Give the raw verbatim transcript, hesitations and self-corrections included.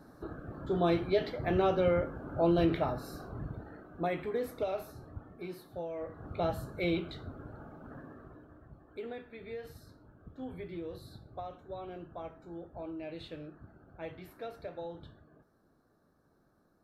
to my yet another online class. My today's class is for class eight. In my previous two videos, part one and part two on narration, I discussed about